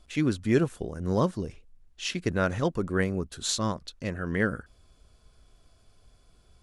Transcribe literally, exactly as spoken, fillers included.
She was beautiful and lovely. She could not help agreeing with Toussaint and her mirror.